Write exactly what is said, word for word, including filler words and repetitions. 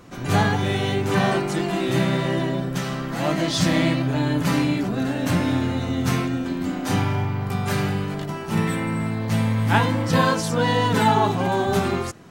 Nothing left to give, all the shame that we were in. And just when our hopes